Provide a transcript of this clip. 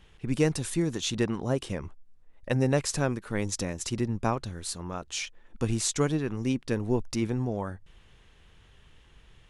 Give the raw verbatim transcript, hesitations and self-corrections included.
He began to fear that she didn't like him, and the next time the cranes danced he didn't bow to her so much, but he strutted and leaped and whooped even more.